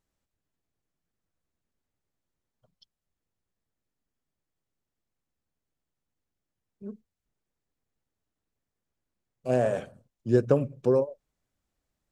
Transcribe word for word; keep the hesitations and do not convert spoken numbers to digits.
É, e é tão pró.